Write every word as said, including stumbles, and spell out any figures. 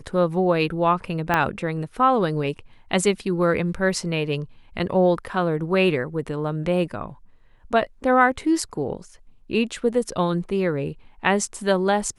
to avoid walking about during the following week as if you were impersonating an old colored waiter with the lumbago. But there are two schools, each with its own theory as to the less